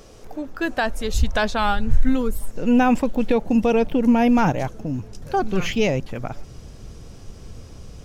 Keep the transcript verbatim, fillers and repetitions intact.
Cu cât ați ieșit așa în plus? N-am făcut eu cumpărături mai mari acum. Totuși da. E ceva.